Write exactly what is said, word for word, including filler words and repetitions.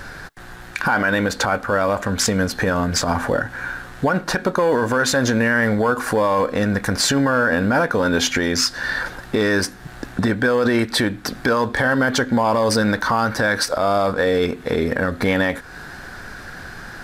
Hi, my name is Todd Perella from Siemens P L M Software. One typical reverse engineering workflow in the consumer and medical industries is the ability to build parametric models in the context of a, a, an organic